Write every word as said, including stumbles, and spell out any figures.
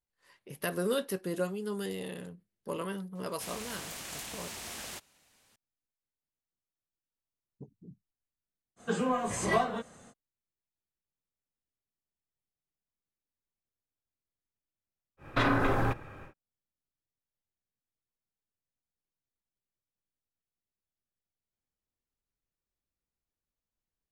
estar de noche, pero a mí no me, por lo menos no me ha pasado nada hasta ahora.